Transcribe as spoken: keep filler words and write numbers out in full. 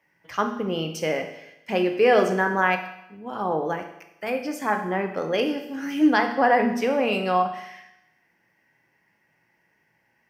company to pay your bills. And I'm like, whoa, like they just have no belief in like what I'm doing, or